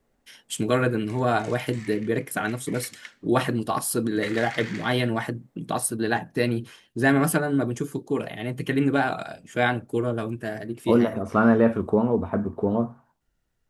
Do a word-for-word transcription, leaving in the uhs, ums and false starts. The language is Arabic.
مش مجرد ان هو واحد بيركز على نفسه بس، وواحد متعصب ل- للاعب معين وواحد متعصب للاعب تاني، زي ما مثلا ما بنشوف في الكوره. يعني انت كلمني بقى شويه عن الكوره لو انت ليك فيها اقول لك، يعني. اصلا انا ليا في الكوره وبحب الكوره.